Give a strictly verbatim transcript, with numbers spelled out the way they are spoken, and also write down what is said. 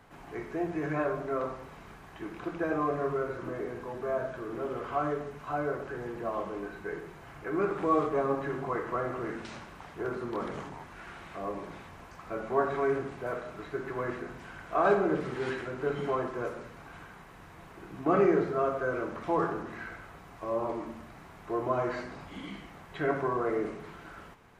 They think they have enough to put that on their resume and go back to another high, higher paying job in the state. And what it boils down to, quite frankly, is the money. Um, unfortunately, that's the situation. I'm in a position at this point that money is not that important um, for my temporary